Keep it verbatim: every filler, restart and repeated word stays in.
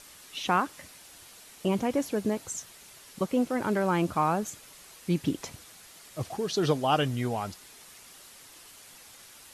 shock, antidysrhythmics, looking for an underlying cause, repeat. Of course, there's a lot of nuance.